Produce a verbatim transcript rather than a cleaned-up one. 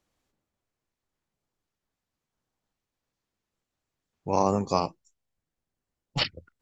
わあ、なんか、